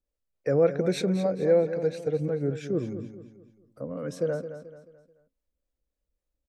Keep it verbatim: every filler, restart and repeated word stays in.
Ev arkadaşımla, ev arkadaşlarımla görüşüyorum. Ama mesela